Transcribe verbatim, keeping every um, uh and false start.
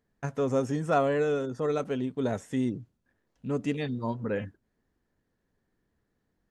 Hasta, o sea, sin saber sobre la película, sí. No tiene nombre.